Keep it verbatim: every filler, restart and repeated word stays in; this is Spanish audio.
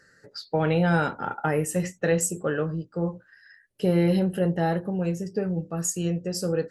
exponen a, a- a ese estrés psicológico que es enfrentar, como dices tú, en un paciente, sobre